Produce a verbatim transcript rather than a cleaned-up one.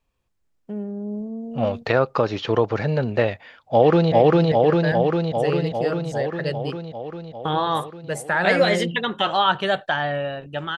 어, 음, 대학까지 졸업을 했는데 حلو 어른이 ده 어른이 كده 어른이 زي 어른이 الاختيار أص- زي الحاجات دي. 어른이 어른이 어른이 اه، بس تعالى ايوه، عايزين ن... حاجه مطرقعه كده بتاع جماعه